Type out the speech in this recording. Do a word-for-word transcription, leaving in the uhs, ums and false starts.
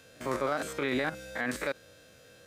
photo का इसको ले लिया एंड